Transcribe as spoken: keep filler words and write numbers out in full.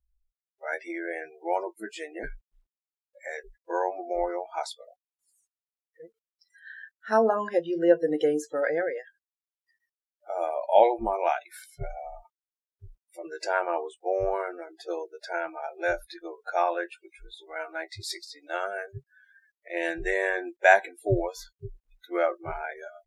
right here in Roanoke, Virginia, at Burrough Memorial Hospital. Okay. How long have you lived in the Gainesboro area? Uh, all of my life. Uh, from the time I was born until the time I left to go to college, which was around nineteen sixty-nine, and then back and forth throughout my uh,